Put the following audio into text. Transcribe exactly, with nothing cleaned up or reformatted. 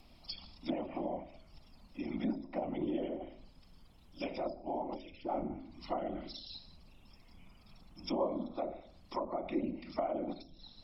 Therefore, in this coming year, let us all shun violence. Those that propagate violence